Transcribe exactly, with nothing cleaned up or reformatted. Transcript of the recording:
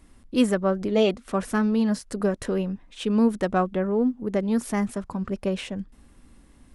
Isabel delayed for some minutes to go to him. She moved about the room with a new sense of complication.